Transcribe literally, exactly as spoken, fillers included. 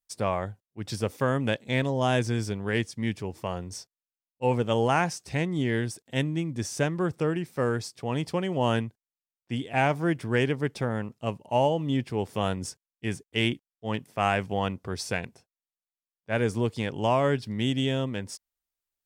Morningstar, which is a firm that analyzes and rates mutual funds, over the last ten years ending December thirty-first, twenty twenty-one, the average rate of return of all mutual funds is eight point five one percent. That is looking at large, medium, and